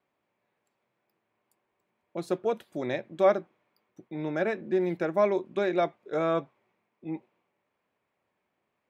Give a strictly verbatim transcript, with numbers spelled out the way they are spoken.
o să pot pune doar numere din intervalul doi la uh,